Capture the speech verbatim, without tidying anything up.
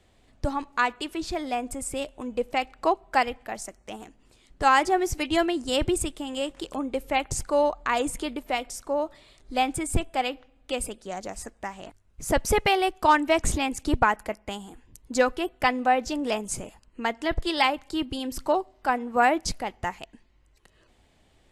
तो हम artificial lenses से उन डिफेक्ट को करेक्ट कर सकते हैं। तो आज हम इस वीडियो में ये भी सीखेंगे कि उन डिफेक्ट्स को, आइज़ के डिफेक्ट्स को लेंसेज से करेक्ट कैसे किया जा सकता है। सबसे पहले कॉन्वेक्स लेंस की बात करते हैं, जो कि कन्वर्जिंग लेंस है, मतलब कि लाइट की बीम्स को कन्वर्ज करता है।